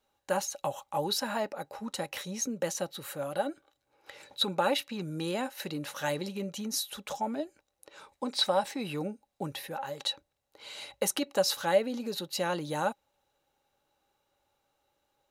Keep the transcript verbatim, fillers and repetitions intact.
das auch außerhalb akuter Krisen besser zu fördern, zum Beispiel mehr für den Freiwilligendienst zu trommeln, und zwar für Jung und für Alt. Es gibt das Freiwillige Soziale Jahr